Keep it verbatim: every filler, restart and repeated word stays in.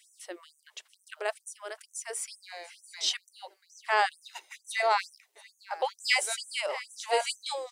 semana. Tipo, trabalhar fim de semana tem que ser assim. É, tipo, cara, sei lá, acontece de vez em quando.